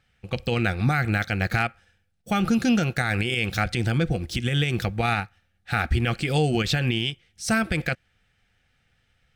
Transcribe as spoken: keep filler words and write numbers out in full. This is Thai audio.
กับตัวหนังมากนักกันนะครับความครึ่งๆกลางๆนี้เองครับจึงทำให้ผมคิดเล่นๆครับว่าหากพินอคคิโอเวอร์ชันนี้สร้างเป็น